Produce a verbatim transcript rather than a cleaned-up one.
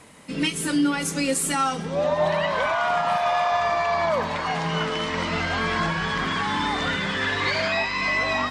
Make some noise for yourself.